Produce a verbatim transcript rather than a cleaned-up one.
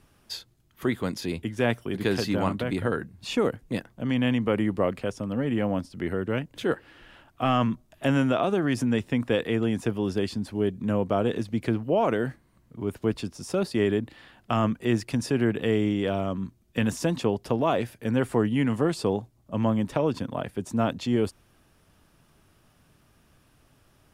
frequency. Exactly. Because you want to be heard. Sure. Yeah. I mean, anybody who broadcasts on the radio wants to be heard, right? Sure. Um, and then the other reason they think that alien civilizations would know about it is because water, with which it's associated, um, is considered a um, an essential to life and therefore universal among intelligent life. It's not geo.